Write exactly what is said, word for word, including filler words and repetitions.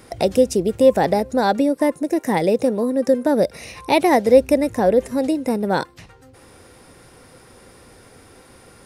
ඇගේ ජීවිතයේ වඩාත්ම අභියෝගාත්මක කාලයට මුහුණ දුන් බව ඇයට ආදරය කරන කවුරුත් හොඳින් දන්නවා.